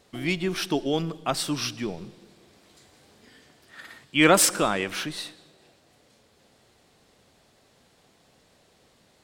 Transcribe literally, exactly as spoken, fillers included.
увидев, что он осужден, и раскаявшись,